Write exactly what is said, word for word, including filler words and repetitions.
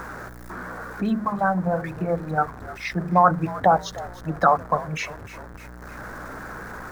People and their regalia should not be touched without permission.